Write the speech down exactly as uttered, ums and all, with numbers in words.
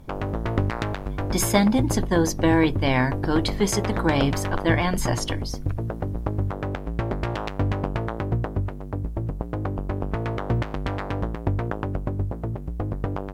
Descendants of those buried there go to visit the graves of their ancestors.